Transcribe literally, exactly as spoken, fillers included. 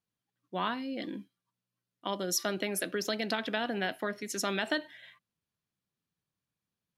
why and all those fun things that Bruce Lincoln talked about in that fourth thesis on method.